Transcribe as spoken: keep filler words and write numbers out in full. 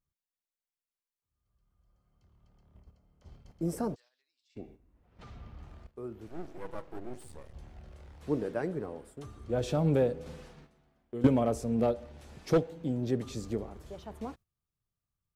İnsan için öldürür ya da ölürse bu neden günah olsun? Yaşam ve ölüm arasında çok ince bir çizgi vardır. Yaşatmak